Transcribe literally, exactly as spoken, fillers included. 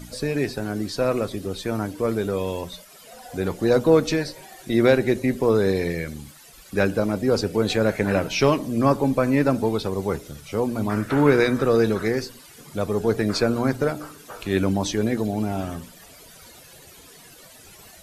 hacer es analizar la situación actual de los, de los cuidacoches y ver qué tipo de, de alternativas se pueden llegar a generar. Yo no acompañé tampoco esa propuesta. Yo me mantuve dentro de lo que es la propuesta inicial nuestra, que lo mocioné como una...